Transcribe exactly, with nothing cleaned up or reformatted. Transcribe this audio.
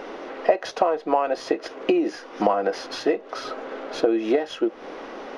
X times minus six is minus six, so yes, we've